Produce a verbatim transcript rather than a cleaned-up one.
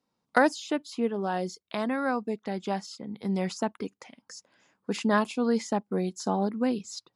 Earthships utilize anaerobic digestion in their septic tanks, which naturally separate solid waste.